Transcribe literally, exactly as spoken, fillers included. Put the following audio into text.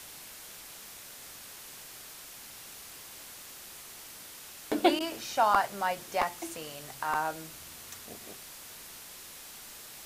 We shot my death scene. Um,